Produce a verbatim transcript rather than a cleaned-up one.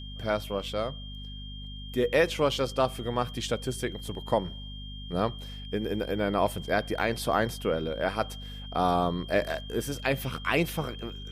Pass-Rusher. Der Edge-Rusher ist dafür gemacht, die Statistiken zu bekommen. Ne? In, in, in einer Offense. Er hat die eins zu eins Duelle. Er hat, ähm, er, er, es ist einfach einfach,